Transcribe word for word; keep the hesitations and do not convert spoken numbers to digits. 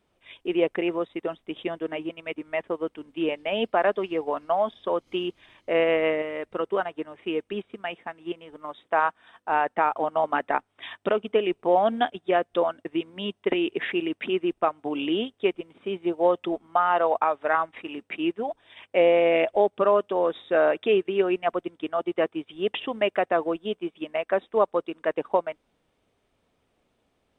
η διακρύβωση των στοιχείων του να γίνει με τη μέθοδο του ντι εν έι, παρά το γεγονός ότι ε, προτού ανακοινωθεί επίσημα είχαν γίνει γνωστά α, τα ονόματα. Πρόκειται λοιπόν για τον Δημήτρη Φιλιππίδη Παμπουλή και την σύζυγό του Μάρο Αβραάμ Φιλιππίδου. Ε, ο πρώτος και οι δύο είναι από την κοινότητα της Γύψου, με καταγωγή της γυναίκας του από την κατεχόμενη